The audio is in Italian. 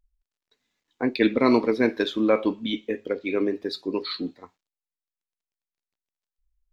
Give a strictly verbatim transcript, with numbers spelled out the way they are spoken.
Anche il brano presente sul lato B è praticamente sconosciuta.